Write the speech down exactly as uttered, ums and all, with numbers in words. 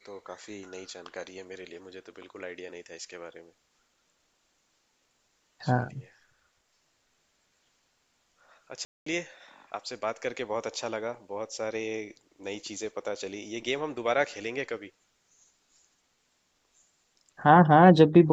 तो काफी नई जानकारी है मेरे लिए, मुझे तो बिल्कुल आइडिया नहीं था इसके बारे में। हाँ। चलिए। अच्छा चलिए, आपसे बात करके बहुत अच्छा लगा, बहुत सारे नई चीजें पता चली। ये गेम हम दोबारा खेलेंगे कभी। हाँ हाँ, जब भी